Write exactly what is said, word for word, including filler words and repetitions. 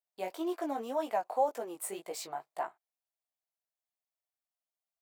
焼肉の匂いがコートについてしまった。